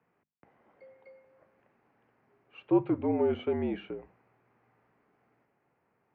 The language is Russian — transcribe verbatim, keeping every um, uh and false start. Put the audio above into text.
Что ты думаешь о Мише?